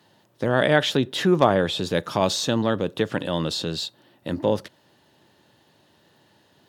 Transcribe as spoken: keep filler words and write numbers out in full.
There are actually two viruses that cause similar but different illnesses, and both